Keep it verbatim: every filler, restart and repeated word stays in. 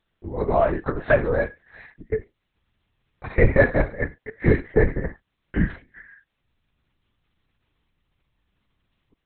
الموضوع يكون حلو يعني.